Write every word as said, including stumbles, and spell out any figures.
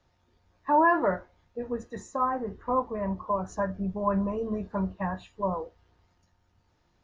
However, it was decided program costs had to be borne mainly from cash flow.